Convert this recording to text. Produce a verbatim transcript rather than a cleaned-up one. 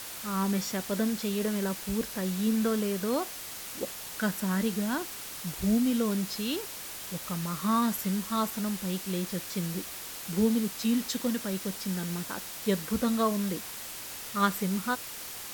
ఆమె శపథం చేయడం ఇలా పూర్తయ్యిందో లేదో ఒక్కసారిగా భూమిలోంచి ఒక మహాసింహాసనం పైకి లేచొచ్చింది. భూమిని చీల్చుకొని పైకి వచ్చిందనమాట. అత్యద్భుతంగా ఉంది ఆ సింహ